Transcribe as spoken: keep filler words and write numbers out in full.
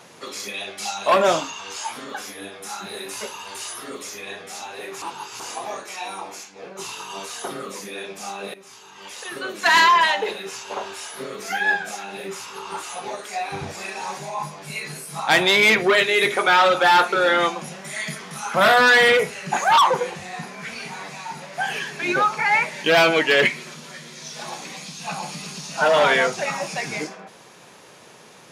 Oh no. This is bad. I need Whitney to come out of the bathroom. Hurry. Are you okay? Yeah, I'm okay. I love you. I'll tell you in a second.